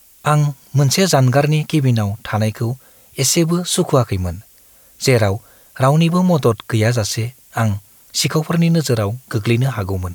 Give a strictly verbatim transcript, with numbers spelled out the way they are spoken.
आं मोनसे जानगारनि केबिनआव थानायखौ एसेबो सुखुआखैमोन, जेराव रावनिबो मदद गैयाजासे आं सिखावफोरनि नोजोराव गोग्लैनो हागौमोन।